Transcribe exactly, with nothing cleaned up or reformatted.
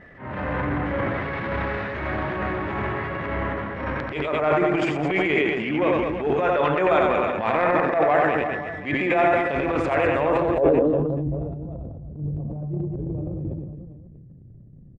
एक अपराधी पृष्ठभूमि के युवक गोगा दौंडेवार पर महाराणा प्रताप वार्ड में बीती रात तकरीबन साढ़े नौ